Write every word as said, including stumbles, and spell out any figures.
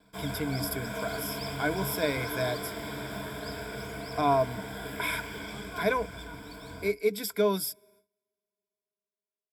continues to impress. I will say that um, I don't, it, it just goes